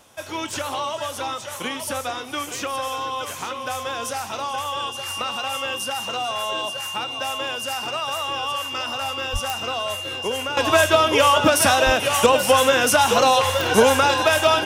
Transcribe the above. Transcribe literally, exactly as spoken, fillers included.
کوچه ها بازم ریس بندون شد، همدم زهرا محرم زهرا، همدم زهرا محرم زهرا. اومد به دنیا پسر دوم زهرا، اومد به دنیا